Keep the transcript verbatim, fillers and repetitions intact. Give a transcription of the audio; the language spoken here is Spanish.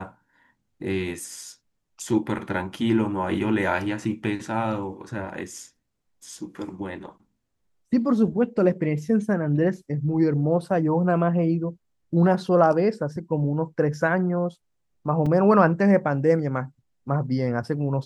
es súper tranquilo, no hay oleaje así pesado, o sea, es súper bueno. Sí, por supuesto, la experiencia en San Andrés es muy hermosa. Yo nada más he ido una sola vez, hace como unos tres años, más o menos, bueno, antes de pandemia, más, más bien, hace como unos